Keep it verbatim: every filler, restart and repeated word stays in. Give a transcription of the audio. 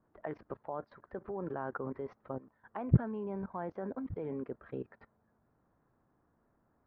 als bevorzugte Wohnlage und ist von Einfamilienhäusern und Villen geprägt.